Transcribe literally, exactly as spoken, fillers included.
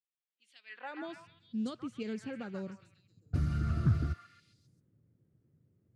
Isabel Ramos, Noticiero El Salvador.